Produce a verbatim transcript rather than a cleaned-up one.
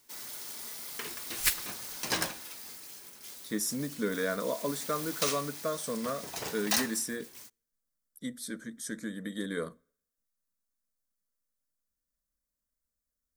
Kesinlikle öyle. Yani o alışkanlığı kazandıktan sonra e, gerisi ip söküyor gibi geliyor.